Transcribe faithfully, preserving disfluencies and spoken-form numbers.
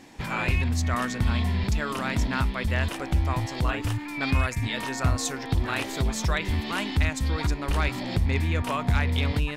Uh, even the stars at night, terrorized not by death, but the thoughts of life. Memorize the edges on a surgical knife, so with strife, flying asteroids in the rife. Maybe a bug-eyed alien